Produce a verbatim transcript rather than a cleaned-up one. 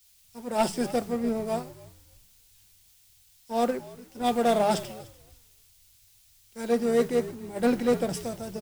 अब राष्ट्रीय स्तर पर भी होगा। और इतना बड़ा राष्ट्र पहले जो एक एक मेडल के लिए तरसता था,